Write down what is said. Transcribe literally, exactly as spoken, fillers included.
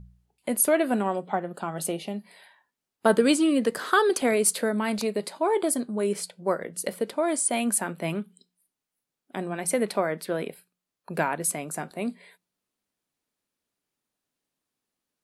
It's sort of a normal part of a conversation. But the reason you need the commentary is to remind you the Torah doesn't waste words. If the Torah is saying something, and when I say the Torah, it's really if God is saying something,